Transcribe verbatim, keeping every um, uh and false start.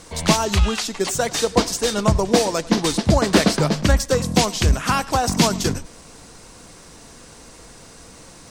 Spy, you wish you could sex her, but you're standing on the wall like you was Poindexter. Next day's function, high class luncheon.